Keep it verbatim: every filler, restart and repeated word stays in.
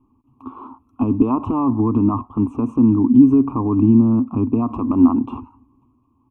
Alberta wurde nach Prinzessin Luise Caroline Alberta benannt.